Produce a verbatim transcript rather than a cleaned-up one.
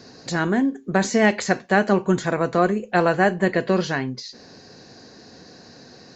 Zaman va ser acceptat al conservatori a l'edat de catorze anys.